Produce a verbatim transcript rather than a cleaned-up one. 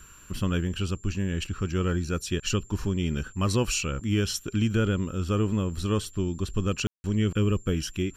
Są największe zapóźnienia, jeśli chodzi o realizację środków unijnych. Mazowsze jest liderem zarówno wzrostu gospodarczego w Unii Europejskiej,